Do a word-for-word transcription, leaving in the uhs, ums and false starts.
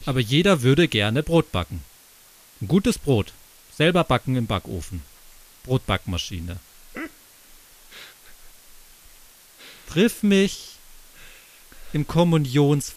Aber jeder würde gerne Brot backen. Ein gutes Brot. Selber backen im Backofen. Brotbackmaschine. Triff mich im Kommunionsfest.